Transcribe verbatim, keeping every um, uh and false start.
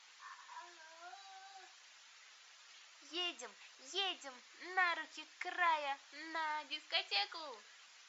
Едем, едем на руки края на дискотеку.